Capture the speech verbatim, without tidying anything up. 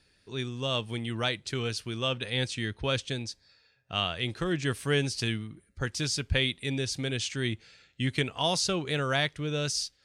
We love when you write to us. We love to answer your questions. Uh, encourage your friends to participate in this ministry. You can also interact with us